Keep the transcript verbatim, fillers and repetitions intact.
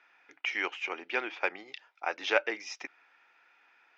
Lecture sur les biens de famille a déjà existé.